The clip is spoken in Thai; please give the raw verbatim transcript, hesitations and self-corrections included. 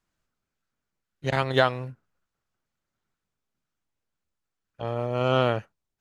ยังยังอ่า